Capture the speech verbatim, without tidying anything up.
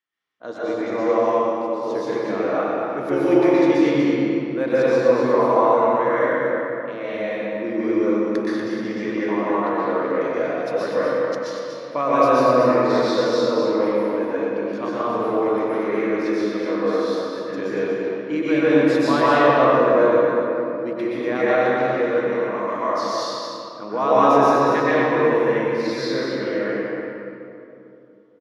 as we draw closer to God. If we continue, let us go through our prayer, and we will continue to give honor to our great God. Let's pray. Father, this morning we're so grateful that we come before the Creator of this universe, and that even in spite of the weather, we can gather together in our hearts. And while this is a temporal thing, we serve here.